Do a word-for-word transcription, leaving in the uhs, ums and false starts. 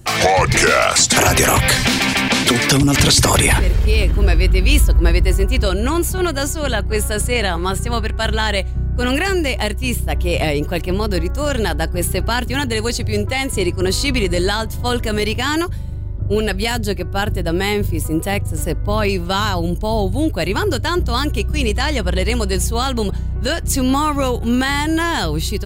Podcast Radio Rock. Tutta un'altra storia. Perché, come avete visto, come avete sentito, non sono da sola questa sera, ma stiamo per parlare con un grande artista che eh, in qualche modo ritorna da queste parti, una delle voci più intense e riconoscibili dell'alt folk americano. Un viaggio che parte da Memphis in Texas e poi va un po' ovunque, arrivando tanto anche qui in Italia. Parleremo del suo album The Tomorrow Man, uscito